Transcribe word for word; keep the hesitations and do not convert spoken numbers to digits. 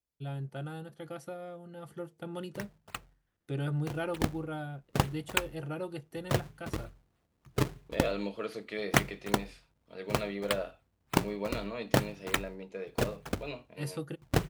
la ventana de nuestra casa una flor tan bonita, pero es muy raro que ocurra. De hecho, es raro que estén en las casas. Eh, a lo mejor eso quiere decir que tienes alguna vibra muy buena, ¿no? Y tienes ahí el ambiente adecuado. Bueno, eh, Eso creo.